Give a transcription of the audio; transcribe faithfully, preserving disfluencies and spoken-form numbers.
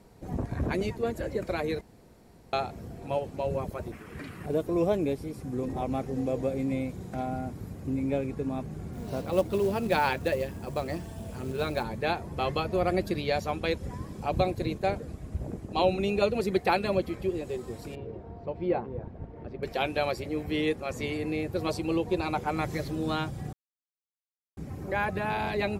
Hanya itu aja dia terakhir uh, mau mau wafat itu. Ada keluhan nggak sih sebelum almarhum Baba ini uh, meninggal gitu, maaf? Kalau keluhan nggak ada ya abang ya, alhamdulillah nggak ada. Baba tuh orangnya ceria, sampai abang cerita mau meninggal tuh masih bercanda sama cucunya tadi tuh, si Sofia. Iya. Masih bercanda, masih nyubit, masih ini, terus masih melukin anak-anaknya semua. Nggak ada yang